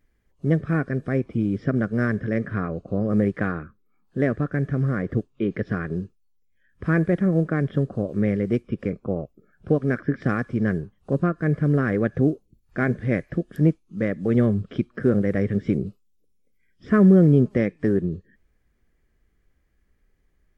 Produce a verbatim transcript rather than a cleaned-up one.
ยังพากันไปที่สำนักงานแถลงข่าวของอเมริกาแล้วพากันทำหายทุกเอกสารผ่านไปทางองค์การสงเคราะห์แม่และเด็กที่แก่งกอกพวกนักศึกษาที่นั่นก็พากันทำลายวัตถุการแพทย์ทุกชนิดแบบบ่ยอมคิดเครื่องใดๆทั้งสิ้นชาวเมืองยิ่งแตกตื่น